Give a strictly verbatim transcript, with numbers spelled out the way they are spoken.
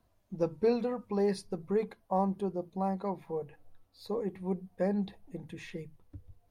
The builder placed the brick onto the plank of wood, so it would bend into shape.